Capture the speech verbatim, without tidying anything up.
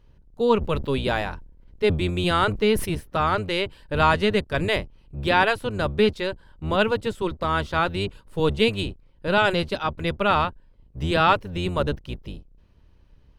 घोर परतोई आया ते बामियान ते सिस्तान दे राजें दे कन्नै यारां सौ नब्बै च मर्व च सुल्तान शाह दी फौजें गी र्‌हाने च अपने भ्राऽ घियाथ दी मदद कीती।